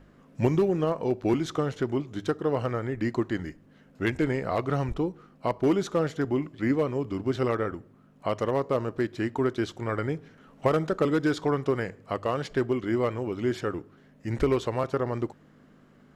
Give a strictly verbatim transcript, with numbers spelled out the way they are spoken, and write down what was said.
ముందు ఉన్న ఓ police constable ద్విచక్ర వాహనాన్ని ఢీకొట్టింది. వెంటనే ఆగ్రహంతో ఆ పోలీస్ కానిస్టేబుల్ రీవాను దుర్భుషలాడాడు. ఆ తర్వాత ఆమెపై చేయి కూడా చేసుకున్నాడని వారంతా కలుగజేసుకోవడంతోనే ఆ కానిస్టేబుల్ రీవాను వదిలేశాడు. ఇంతలో సమాచారం అందుకు